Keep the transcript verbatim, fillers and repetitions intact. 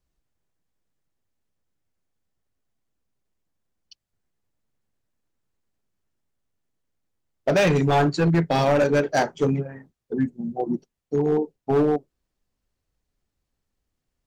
पता है हिमाचल के पहाड़ अगर एक्चुअल में कभी घूमोगे तो वो